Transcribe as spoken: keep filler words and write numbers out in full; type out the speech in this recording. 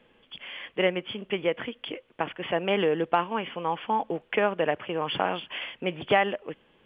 de la médecine pédiatrique parce que ça met le, le parent et son enfant au cœur de la prise en charge médicale